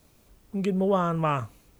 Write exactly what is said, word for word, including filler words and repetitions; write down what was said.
มึงกินเมื่อวานป่ะ